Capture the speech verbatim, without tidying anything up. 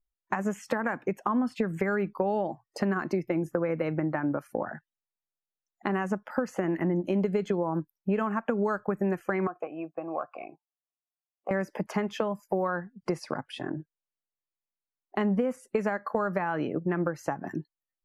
as a startup, it's almost your very goal to not do things the way they've been done before. And as a person and an individual, you don't have to work within the framework that you've been working. There is potential for disruption. And this is our core value, number seven.